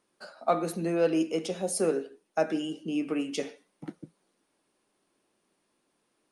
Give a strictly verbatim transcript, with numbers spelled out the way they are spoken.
agus nuaillí oideachas súil, a bhí ní bríde.